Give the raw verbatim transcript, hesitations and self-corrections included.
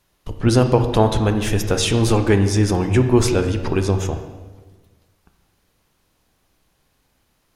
Plus importantes manifestations organisées en Yougoslavie pour les enfants.